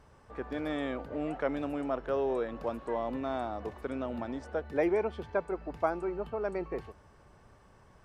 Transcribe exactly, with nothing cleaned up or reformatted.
Que tiene un camino muy marcado en cuanto a una doctrina humanista. La Ibero se está preocupando, y no solamente eso,